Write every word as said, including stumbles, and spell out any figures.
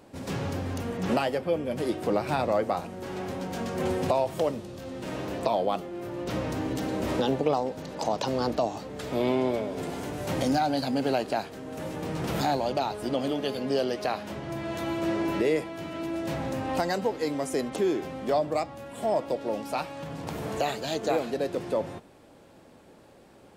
นายจะเพิ่มเงินให้อีกคนละห้าร้อยบาทต่อคนต่อวันงั้นพวกเราขอทำงานต่ออืมไอ้งานไม่ทำไม่เป็นไรจ้ะห้าร้อยบาทซื้อนมให้ลูกได้ทั้งเดือนเลยจ้ะดีถ้างั้นพวกเองมาเซ็นชื่อยอมรับข้อตกลงซะจ้ะได้จ้ะเรื่องจะได้จบจบ